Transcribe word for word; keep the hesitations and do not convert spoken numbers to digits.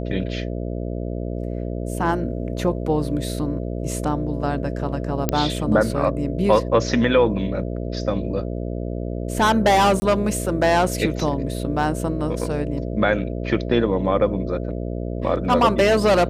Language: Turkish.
Pirinç. Sen çok bozmuşsun İstanbullarda kala kala. Ben sana ben söyleyeyim. Bir... asimile oldum ben İstanbul'a. Sen beyazlamışsın. Beyaz Kürt evet. olmuşsun. Ben sana söyleyeyim. Ben Kürt değilim ama Arap'ım zaten. Mardin tamam Arabiyim. Beyaz Arap